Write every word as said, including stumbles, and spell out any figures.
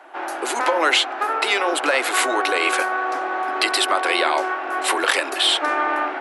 Voetballers die in ons blijven voortleven. Dit is materiaal voor legendes.